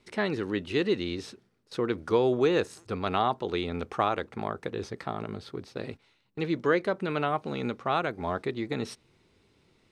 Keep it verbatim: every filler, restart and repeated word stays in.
these kinds of rigidities sort of go with the monopoly in the product market, as economists would say. And if you break up the monopoly in the product market, you're going to